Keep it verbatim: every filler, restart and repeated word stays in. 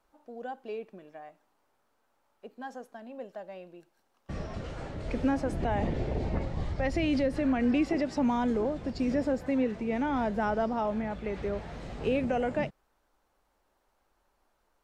पूरा प्लेट मिल रहा है। इतना सस्ता नहीं मिलता कहीं भी। कितना सस्ता है। वैसे ही जैसे मंडी से जब सामान लो तो चीज़ें सस्ती मिलती है ना, ज़्यादा भाव में आप लेते हो। एक डॉलर का